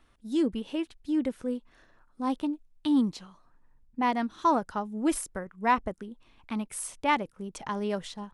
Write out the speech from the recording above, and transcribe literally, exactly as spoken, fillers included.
You behaved beautifully, like an angel," Madame Holikov whispered rapidly and ecstatically to Alyosha.